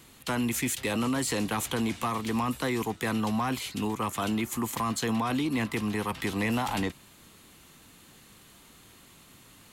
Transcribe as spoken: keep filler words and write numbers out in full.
Tany fifidianana izay ndrafitra ny parlemanta Europeanina omaly no ravahan'ny filoha Frantsay omaly ny antemin'ny era-pirenena any